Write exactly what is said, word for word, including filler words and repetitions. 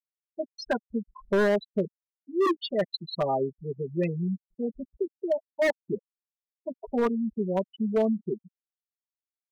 except of course that each exercise was arranged for a particular object according to what you wanted.